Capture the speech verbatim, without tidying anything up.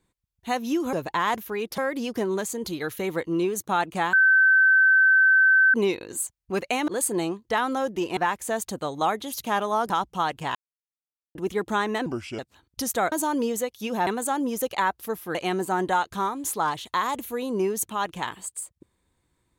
Have you heard of ad-free turd? You can listen to your favorite news podcast. News. With Am Listening, download the Am access to the largest catalog top podcast with your Prime membership. To start Amazon Music, you have Amazon Music app for free. Amazon.com slash ad-free news podcasts.